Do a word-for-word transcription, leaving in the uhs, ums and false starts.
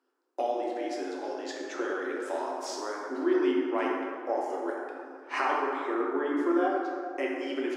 all these pieces, all these contrarian thoughts, right. really right off the rip. How prepared were you for that? And even if